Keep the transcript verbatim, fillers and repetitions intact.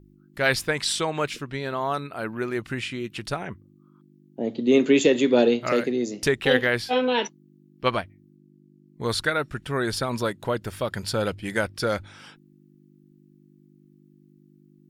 Guys, thanks so much for being on. I really appreciate your time. Thank you, Dean. Appreciate you, buddy. All Take right. it easy. Take care, Thanks guys. so much. Bye-bye. Well, Scott at Pretoria sounds like quite the fucking setup. You got... Uh,